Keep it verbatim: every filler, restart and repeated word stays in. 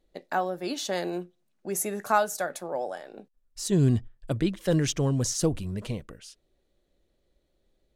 At elevation, we see the clouds start to roll in. Soon, a big thunderstorm was soaking the campers.